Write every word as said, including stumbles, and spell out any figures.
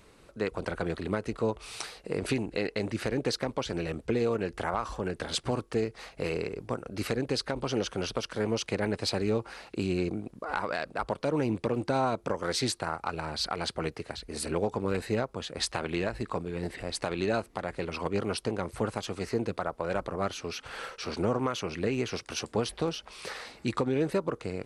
de, contra el cambio climático, en fin, en, en diferentes campos, en el empleo, en el trabajo, en el transporte, eh, bueno, diferentes campos en los que nosotros creemos que era necesario y a, a, aportar una impronta progresista a las, a las políticas. Y desde luego, como decía, pues estabilidad y convivencia. Estabilidad para que los gobiernos tengan fuerza suficiente para poder aprobar sus, sus normas, sus leyes, sus presupuestos, y convivencia porque